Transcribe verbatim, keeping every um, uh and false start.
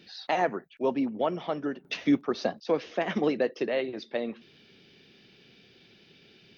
average will be one hundred two percent. So a family that today is paying